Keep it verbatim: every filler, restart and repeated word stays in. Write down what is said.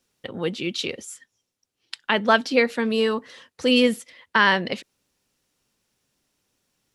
would you choose? I'd love to hear from you. Please, um, if